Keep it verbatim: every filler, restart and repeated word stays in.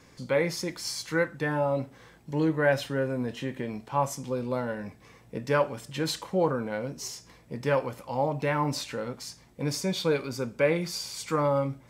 Basic stripped down bluegrass rhythm that you can possibly learn. It dealt with just quarter notes, it dealt with all downstrokes, and essentially it was a bass, strum,